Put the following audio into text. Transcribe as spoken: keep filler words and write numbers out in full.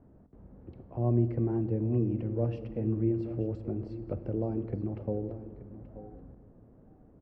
Army Commander Meade rushed in reinforcements, but the line could not hold.